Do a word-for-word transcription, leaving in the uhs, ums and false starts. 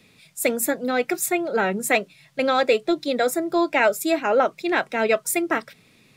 誠實愛急升兩成。另外，我哋都見到新高教思考樂天立教育升百。